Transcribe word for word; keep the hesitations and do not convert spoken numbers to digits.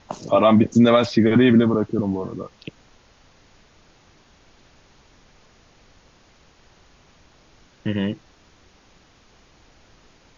Param bittiğinde ben sigarayı bile bırakıyorum bu arada. Hı hı.